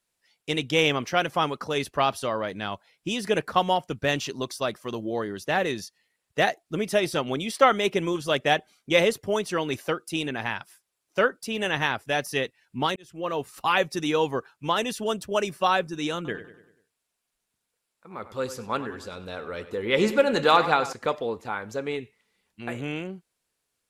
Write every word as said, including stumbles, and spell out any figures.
in a game. I'm trying to find what Klay's props are right now. He's going to come off the bench, it looks like, for the Warriors. That is, that. let me tell you something. When you start making moves like that, yeah, his points are only thirteen and a half. thirteen and a half, that's it. Minus one oh five to the over. Minus one twenty-five to the under. I might play some unders on that right there. Yeah, he's been in the doghouse a couple of times. I mean, mm-hmm.